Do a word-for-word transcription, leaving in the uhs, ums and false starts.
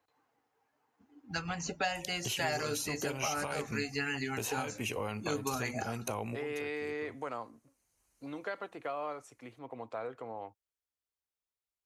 The municipality's Tyros is a part of regional units of Ljubljanica. Eh, bueno, nunca he practicado el ciclismo como tal, como